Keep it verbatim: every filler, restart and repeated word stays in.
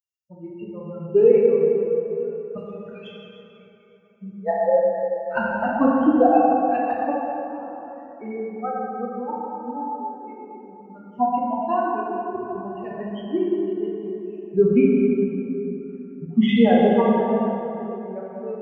On était dans un deuil, dans une, dans une tragédie impossible à, à, à concevoir. Et moi, des moments où euh, notre santé mentale commençait à fatiguer, c'est-à-dire que le rythme de coucher à deux heures du matin,